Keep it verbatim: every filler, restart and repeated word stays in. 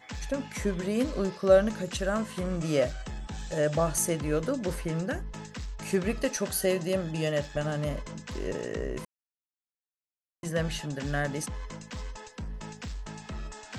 Kubrick'in uykularını kaçıran film diye e, bahsediyordu bu filmden. Kubrick de çok sevdiğim bir yönetmen, hani e, izlemişimdir neredeyse.